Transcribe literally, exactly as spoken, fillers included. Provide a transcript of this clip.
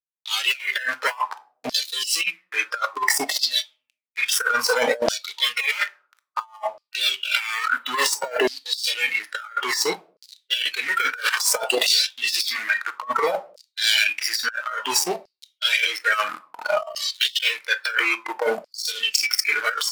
ARIA interfacing with the two sixteen eight seventy-seven microcontroller. Uh, D S thirty-seven is the R T C. Yeah, you can look at the circuit here. This is my microcontroller and this is my R T C. Uh, here is the um, uh, picture of the thirty-two point seven six kilohertz.